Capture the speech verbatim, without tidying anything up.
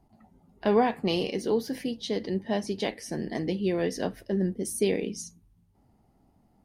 Arachne is also featured in Percy Jackson and the Heroes of Olympus series.